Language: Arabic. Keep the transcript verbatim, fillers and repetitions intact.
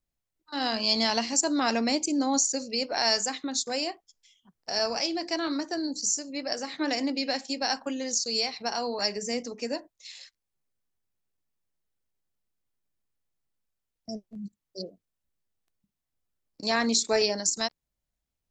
آه، يعني على حسب معلوماتي ان هو الصيف بيبقى زحمة شوية. آه، واي مكان عامة في الصيف بيبقى زحمة، لان بيبقى فيه بقى كل السياح بقى واجازات وكده. يعني شوية انا سمعت.